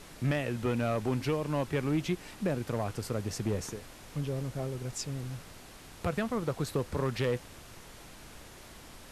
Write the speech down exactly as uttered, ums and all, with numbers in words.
Melbourne. Buongiorno Pierluigi, ben ritrovato su Radio S B S. Buongiorno Carlo, grazie mille. Partiamo proprio da questo progetto